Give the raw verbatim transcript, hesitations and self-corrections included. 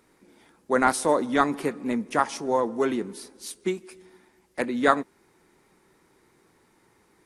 when I saw a young kid named Joshua Williams speak at a young